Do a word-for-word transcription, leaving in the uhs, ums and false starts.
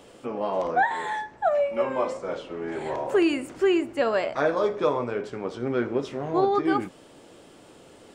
Wow, like oh no mustache for me. Wow. Please, please do it. I like going there too much. I'm gonna be like, what's wrong well, with we'll you?